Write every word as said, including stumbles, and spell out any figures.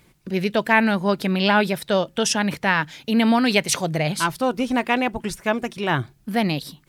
επειδή το κάνω εγώ και μιλάω γι' αυτό τόσο ανοιχτά, είναι μόνο για τις χοντρές. Αυτό ότι έχει να κάνει αποκλειστικά με τα κιλά. Δεν έχει.